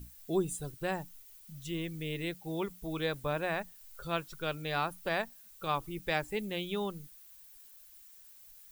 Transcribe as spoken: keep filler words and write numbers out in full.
होई सकदा ऐ जे मेरे कोल पूरे ब'रै खर्च करने आस्तै काफी पैसे नेईं होन।